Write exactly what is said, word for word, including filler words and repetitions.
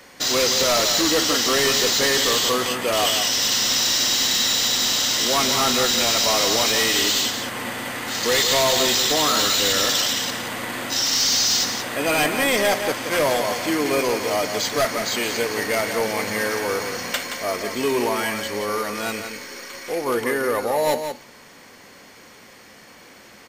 with uh, two different grades of paper. First uh, one hundred and then about a one eighty. Break all these corners here. And then I may have to fill a few little uh, discrepancies that we got going here where uh, the glue lines were, and then over here of all